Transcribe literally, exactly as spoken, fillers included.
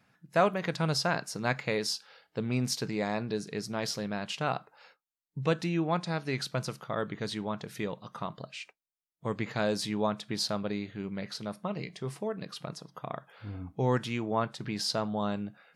that would make a ton of sense. In that case, the means to the end is, is nicely matched up. But do you want to have the expensive car because you want to feel accomplished? Or because you want to be somebody who makes enough money to afford an expensive car? Mm. Or do you want to be someone